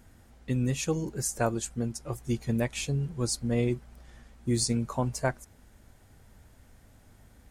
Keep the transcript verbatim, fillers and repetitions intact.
Initial establishment of the connection was made using contact